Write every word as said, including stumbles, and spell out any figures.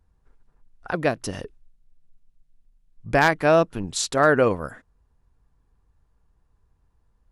I've got to back up and start over.